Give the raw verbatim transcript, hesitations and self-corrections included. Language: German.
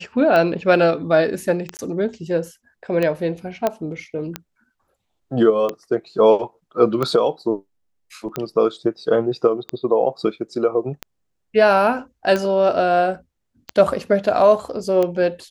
cool an. Ich meine, weil ist ja nichts Unmögliches. Kann man ja auf jeden Fall schaffen, bestimmt. Ja, das denke ich auch. Äh, Du bist ja auch so, so künstlerisch tätig eigentlich, da müsstest du doch auch solche Ziele haben. Ja, also äh, doch, ich möchte auch so mit